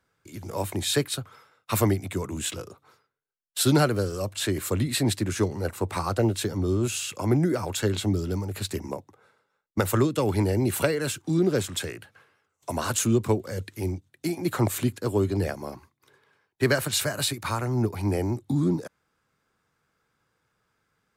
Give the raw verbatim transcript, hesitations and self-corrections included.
i den offentlige sektor har formentlig gjort udslaget. Siden har det været op til forligsinstitutionen at få parterne til at mødes om en ny aftale, som medlemmerne kan stemme om. Man forlod dog hinanden i fredags uden resultat, og meget tyder på, at en egentlig konflikt er rykket nærmere. Det er i hvert fald svært at se parterne nå hinanden uden